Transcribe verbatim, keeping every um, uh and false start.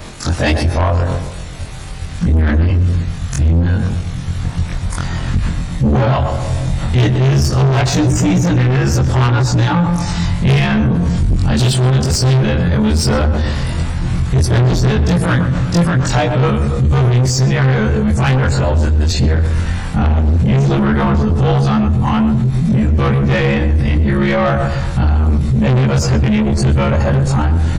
I thank you, Father, in your name. Amen. Well, it is election season. It is upon us now. And I just wanted to say that it was, uh, it's been just a different, different type of voting scenario that we find ourselves in this year. Um, usually we're going to the polls on, on you know, voting day, and, and here we are. Um, many of us have been able to vote ahead of time.